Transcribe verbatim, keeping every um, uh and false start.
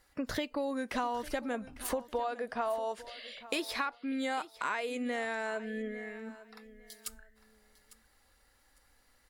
ein Trikot gekauft, ich habe mir ein Football gekauft, ich habe mir eine